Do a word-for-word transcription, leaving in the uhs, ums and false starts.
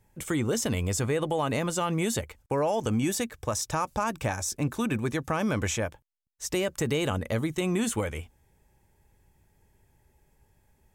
Ad-free listening is available on Amazon Music for all the music plus top podcasts included with your Prime membership. Stay up to date on everything newsworthy